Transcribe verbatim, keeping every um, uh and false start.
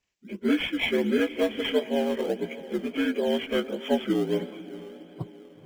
De polysje sil mear fokus hâlde op it gebied ôfstekken fan fjurwurk.